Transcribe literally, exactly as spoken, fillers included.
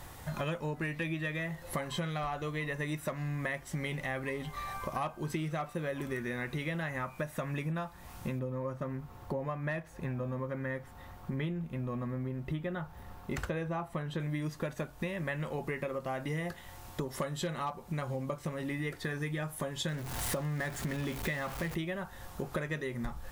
अगर ऑपरेटर की जगह फंक्शन लगा दोगे जैसे कि सम मैक्स मिन एवरेज, तो आप उसी हिसाब से वैल्यू दे देना, ठीक है ना। यहाँ पे सम लिखना, इन दोनों का सम, कोमा मैक्स, इन दोनों का मैक्स, मिन, इन दोनों में मिन, ठीक है ना। इस तरह से आप फंक्शन भी यूज़ कर सकते हैं। मैंने ऑपरेटर बता दिया है, तो फंक्शन आप अपना होमवर्क समझ लीजिए एक तरह से कि आप फंक्शन सम मैक्स मिन लिख के यहाँ पे, ठीक है ना, वो करके देखना।